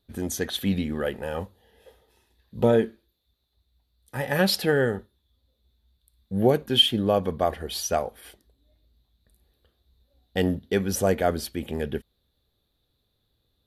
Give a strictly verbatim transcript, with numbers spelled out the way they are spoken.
within six feet of you right now. But I asked her, what does she love about herself? And it was like I was speaking a different